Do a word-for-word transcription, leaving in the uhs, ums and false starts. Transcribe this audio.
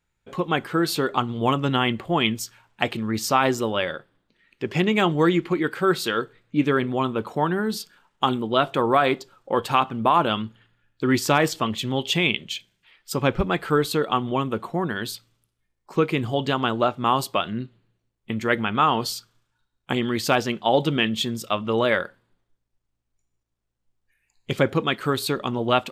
Put my cursor on one of the nine points, I can resize the layer. Depending on where you put your cursor, either in one of the corners, on the left or right, or top and bottom, the resize function will change. So if I put my cursor on one of the corners, click and hold down my left mouse button, and drag my mouse, I am resizing all dimensions of the layer. If I put my cursor on the left